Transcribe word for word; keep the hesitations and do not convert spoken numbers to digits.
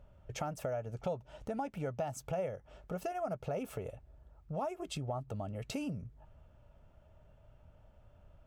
a transfer out of the club. They might be your best player, but if they don't want to play for you, why would you want them on your team?